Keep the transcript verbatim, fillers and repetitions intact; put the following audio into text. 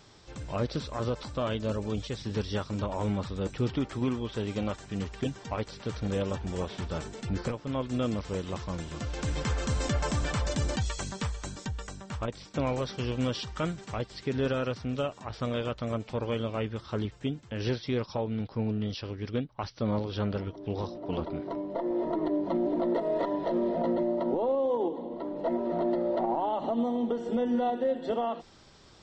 Айтыс азаттықта айлары бойынша сіздер жақында алмасыда төртеу түгел болса деген атпен өткен айтысты тыңдай алатын боласыздар. Микрофон алдында Нұрфайыр Лаханұлы. Айтыстың алғашқы жырына шыққан айтыскерлер арасында Асанғайға атанған Торғайлы Айбек Халиф пен жыр сүйер қауымның көңілінен шығып жүрген астаналық Жандарбек Бұлғақов болатын. Оу! Ақының бісміллә деп жырақ